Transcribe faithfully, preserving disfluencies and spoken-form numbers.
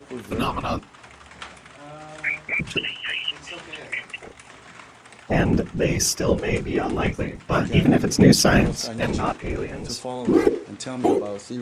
phenomenon. And they still may be unlikely, but even if it's new science and not aliens. To follow and tell me about